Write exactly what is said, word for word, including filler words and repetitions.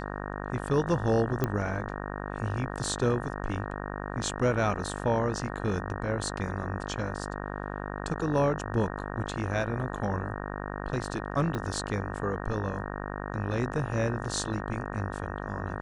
He filled the hole with a rag, he heaped the stove with peat, he spread out as far as he could the bearskin on the chest, took a large book which he had in a corner, placed it under the skin for a pillow, and laid the head of the sleeping infant on it.